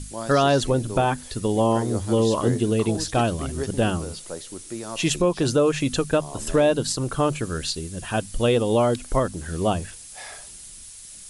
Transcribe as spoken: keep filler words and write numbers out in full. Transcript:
Her eyes went back to the long, low, undulating skyline of the Downs. She spoke as though she took up the thread of some controversy that had played a large part in her life.